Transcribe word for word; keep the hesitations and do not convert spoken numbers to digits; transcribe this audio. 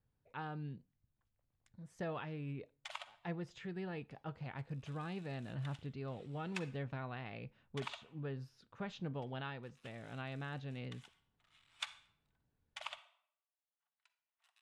Um, so I, I was truly like, okay, I could drive in and have to deal, one, with their valet, which was questionable when I was there, and I imagine is